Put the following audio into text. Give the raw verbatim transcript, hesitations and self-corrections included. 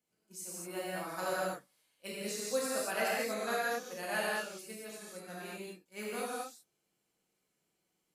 y seguridad del trabajador. El presupuesto para este contrato superará los seiscientos cincuenta mil euros